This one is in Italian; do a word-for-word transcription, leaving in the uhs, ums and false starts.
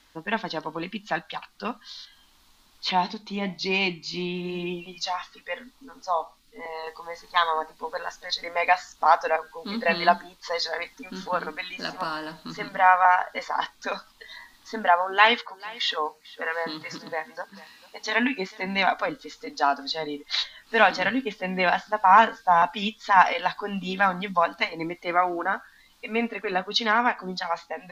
però faceva proprio le pizze al piatto, c'era tutti gli aggeggi, i ciaffi per, non so, eh, come si chiama, ma tipo per la specie di mega spatola con cui prendi la Mhm, pizza e ce la metti in forno, mhm, La bellissimo. pala. Mhm, Sembrava, esatto, sembrava un live cooking show, veramente mhm. stupendo. E c'era lui che stendeva, poi il festeggiato, faceva ridere, però c'era lui che stendeva sta, pa- sta pizza e la condiva ogni volta e ne metteva una, e mentre quella cucinava cominciava a stendere